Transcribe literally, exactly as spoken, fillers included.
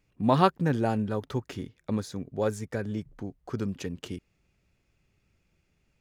ꯃꯍꯥꯛꯅ ꯂꯥꯟ ꯂꯥꯎꯊꯣꯛꯈꯤ ꯑꯃꯁꯨꯡ ꯋꯥꯖꯖꯤꯀꯥ ꯂꯤꯒꯄꯨ ꯈꯨꯗꯨꯝ ꯆꯟꯈꯤ꯫